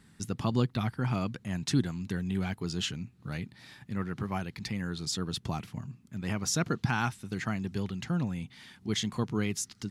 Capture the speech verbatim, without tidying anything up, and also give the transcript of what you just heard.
is the public Docker Hub and Tudum, their new acquisition, right, in order to provide a container as a service platform. And they have a separate path that they're trying to build internally, which incorporates the,